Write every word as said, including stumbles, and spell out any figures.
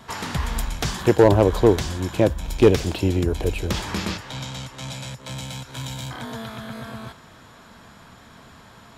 People don't have a clue. You can't get it from T V or pictures.